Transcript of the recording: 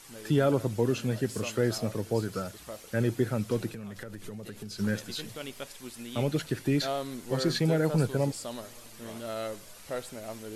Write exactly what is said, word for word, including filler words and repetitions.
Τι άλλο θα μπορούσε να έχει προσφέρει στην ανθρωπότητα, αν υπήρχαν τότε κοινωνικά δικαιώματα και ενσυναίσθηση. Άμα το σκεφτείς, όσοι σήμερα έχουν θέμα.